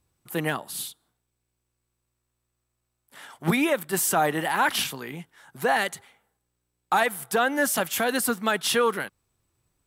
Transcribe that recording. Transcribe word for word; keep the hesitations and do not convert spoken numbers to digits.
something else. We have decided actually that I've done this, I've tried this with my children.